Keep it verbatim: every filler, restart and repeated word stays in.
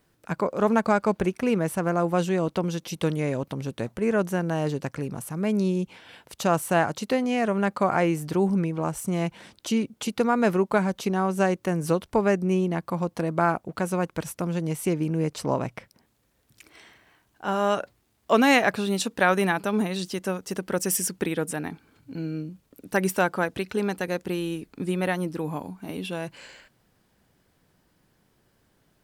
Ako, rovnako ako pri klíme sa veľa uvažuje o tom, že či to nie je o tom, že to je prirodzené, že tá klíma sa mení v čase a či to nie je rovnako aj s druhmi vlastne, či, či to máme v rukách a či naozaj ten zodpovedný, na koho treba ukazovať prstom, že nesie vinu, je človek. Uh, ono je akože niečo pravdy na tom, hej, že tieto, tieto procesy sú prirodzené. Mm, takisto ako aj pri klíme, tak aj pri vymeraní druhov. Hej, že